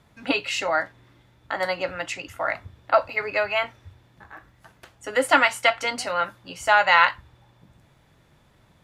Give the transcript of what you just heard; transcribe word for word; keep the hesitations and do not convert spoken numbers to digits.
make sure. And then I give him a treat for it. Oh, here we go again. So this time I stepped into him. You saw that.